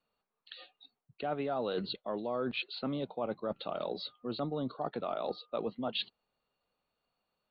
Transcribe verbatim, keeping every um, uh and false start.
Gavialids are large, semi-aquatic reptiles, resembling crocodiles but with much skin.